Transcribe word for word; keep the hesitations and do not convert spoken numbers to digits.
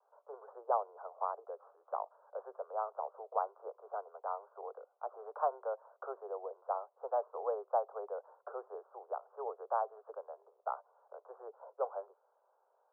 并不是要你很华丽的辞藻，而是怎么样找出关键，就像你们刚刚说的啊，其实看一个科学的文章，现在所谓在推的科学素养，其实我觉得大概就是这个能力吧，呃，就是用很